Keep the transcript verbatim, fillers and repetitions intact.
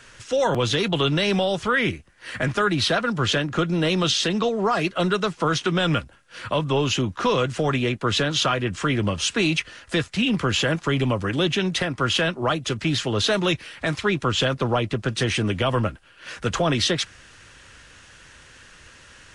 Four was able to name all three, and thirty-seven percent couldn't name a single right under the First Amendment. Of those who could, forty-eight percent cited freedom of speech, fifteen percent freedom of religion, ten percent right to peaceful assembly, and three percent the right to petition the government. The twenty-six